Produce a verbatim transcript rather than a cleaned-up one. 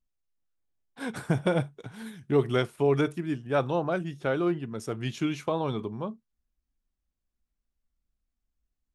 Yok, Left four Dead gibi değil. Ya normal hikayeli oyun gibi. Mesela Witcher üç falan oynadın mı?